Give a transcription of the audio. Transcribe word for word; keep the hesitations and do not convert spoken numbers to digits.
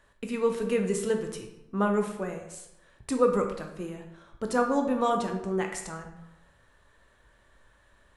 If you will forgive this liberty, my rough ways, too abrupt I fear, but I will be more gentle next time.